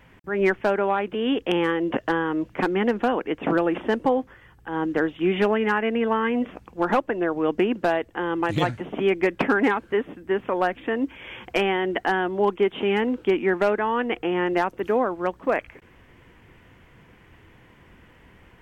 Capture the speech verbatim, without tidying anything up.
bring your photo I D and um, come in and vote. It's really simple. Um, there's usually not any lines. We're hoping there will be, but um, I'd yeah. like to see a good turnout this, this election. And um, we'll get you in, get your vote on, and out the door real quick.